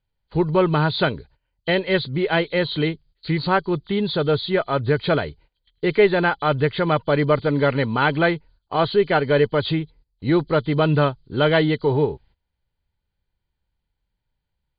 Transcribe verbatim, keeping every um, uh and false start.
Football महासङ्घ एनएसबिआईएसले फिफाको तीन सदस्यीय अध्यक्षलाई एकैजना अध्यक्षमा परिवर्तन गर्ने मागलाई अस्वीकार गरेपछि यो प्रतिबन्ध लगाइएको हो।